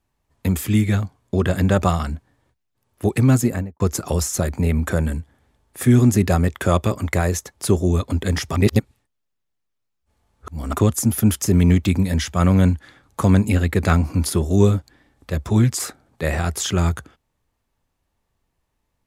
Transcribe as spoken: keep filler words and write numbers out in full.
Im Flieger oder in der Bahn. Wo immer Sie eine kurze Auszeit nehmen können, führen Sie damit Körper und Geist zur Ruhe und Entspannung. Nach kurzen fünfzehnminütigen Entspannungen kommen Ihre Gedanken zur Ruhe, der Puls, der Herzschlag